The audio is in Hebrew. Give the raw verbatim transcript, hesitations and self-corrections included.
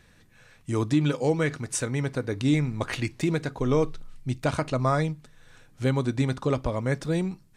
יורדים לעומק, מצלמים את הדגים, מקליטים את הקולות מתחת למים, ומודדים את כל הפרמטרים,